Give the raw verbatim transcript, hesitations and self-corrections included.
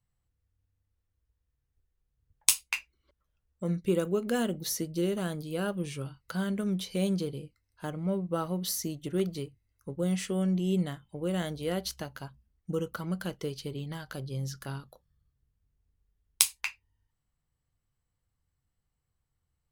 Omupiira gw'egaari gusigire erangi ya bujwa kandi omu kihengyere harimu obubaaho busigirwe gye obw'enshonda ina obw'erangi ya kitaka buri kamwe katekyereine aha kagyenzi kaako.